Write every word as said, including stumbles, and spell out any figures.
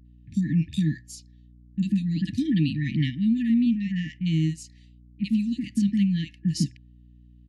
important parts of the world economy right now. And what I mean by that is, if you look at something like the